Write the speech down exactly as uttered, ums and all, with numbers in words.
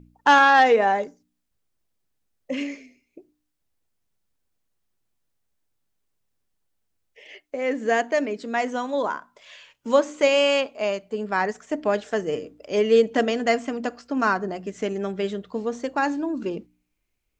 Ai, ai. Exatamente, mas vamos lá. Você é, tem vários que você pode fazer. Ele também não deve ser muito acostumado, né? Que se ele não vê junto com você, quase não vê.